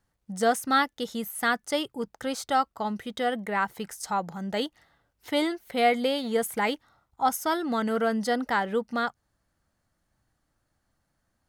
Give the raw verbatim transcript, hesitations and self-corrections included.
जसमा केही साँच्चै उत्कृष्ट कम्प्युटर ग्राफिक्स छ भन्दै फिल्मफेयरले यसलाई असल मनोरञ्जनका रूपमा